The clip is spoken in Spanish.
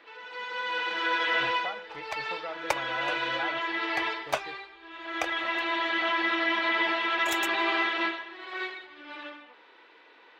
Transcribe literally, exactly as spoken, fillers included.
El parque es hogar de manadas de alces, especies